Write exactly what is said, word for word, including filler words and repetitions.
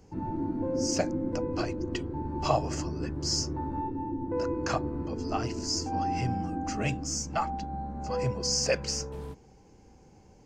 Set the pipe to powerful lips, the cup of life's for him who drinks, not for him who sips.